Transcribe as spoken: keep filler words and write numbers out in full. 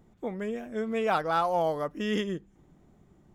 ผมไม่ไม่อยากลาออกอะพี่